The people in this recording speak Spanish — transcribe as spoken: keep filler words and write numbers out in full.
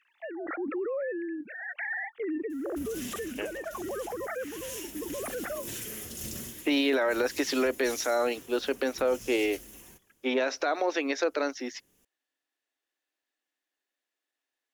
Sí, la verdad es que sí lo he pensado, incluso he pensado que, que ya estamos en esa transición